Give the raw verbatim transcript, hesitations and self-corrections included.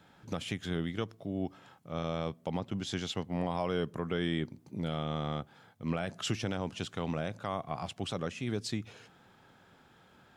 našich výrobků. Pamatuju si, že jsme pomáhali prodeji mlék, sušeného českého mléka a, a spousta dalších věcí.